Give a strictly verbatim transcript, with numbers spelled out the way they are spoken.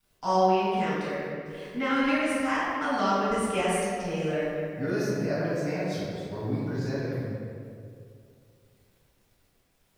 all we encounter. Now, here is Pat along with his guest, Taylor. You're listening to Evidence Answers, where we present a